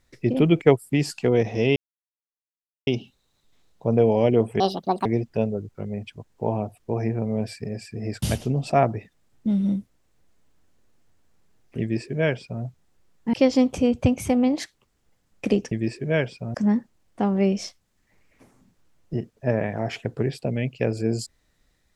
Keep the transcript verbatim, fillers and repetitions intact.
E tudo que eu fiz que eu errei, quando eu olho, eu vejo tá gritando ali pra mim, tipo, porra, ficou horrível meu esse, esse risco, mas tu não sabe. Uhum. E vice-versa, né? Aqui a gente tem que ser menos crítico, E vice-versa, né? né? Talvez. E, é, acho que é por isso também que às vezes